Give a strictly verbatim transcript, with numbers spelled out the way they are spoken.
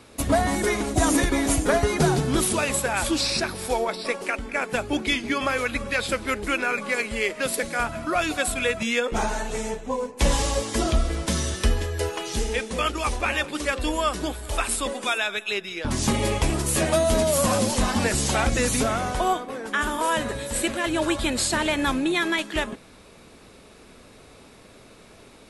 Soyez ça, sous chaque fois où achète quatre quatre pour Guillaume Mayo Ligue des Champions Donald Guerrier. Dans ce cas, l'arrivée sous les dix. Et quand on doit parler pour dire tout, qu'on façon pour parler avec les dix. Oh, n'est-ce pas, baby? Oh, Harold, c'est pour aller un week-end chalet dans Miami Club.